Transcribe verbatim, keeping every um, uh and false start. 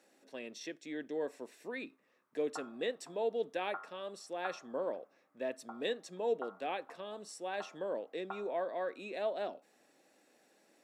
Plan shipped to your door for free. Go to mintmobile.com slash Merle. That's mintmobile.com slash Merle, M U R R E L L.